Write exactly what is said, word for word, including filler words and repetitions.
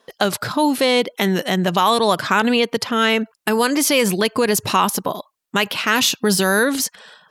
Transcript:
of COVID and, and the volatile economy at the time, I wanted to stay as liquid as possible. My cash reserves